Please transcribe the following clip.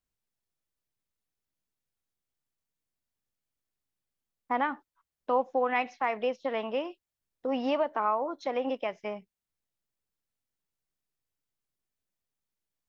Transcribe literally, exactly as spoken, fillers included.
है ना? तो फोर नाइट्स फाइव डेज चलेंगे। तो ये बताओ चलेंगे कैसे?